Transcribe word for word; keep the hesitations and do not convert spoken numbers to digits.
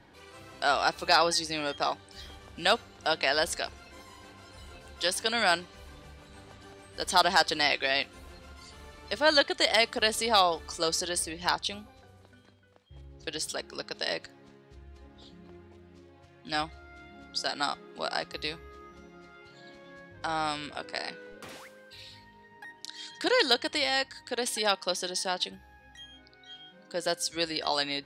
Oh, I forgot I was using repel. Nope. Okay, let's go. Just gonna run. That's how to hatch an egg, right? If I look at the egg, could I see how close it is to hatching? If I just like look at the egg. No? Is that not what I could do? Um, okay. Could I look at the egg? Could I see how close it is to hatching? Because that's really all I need